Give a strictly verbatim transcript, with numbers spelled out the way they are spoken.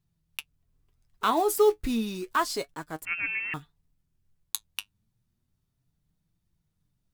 Ahosu pi ahye akata.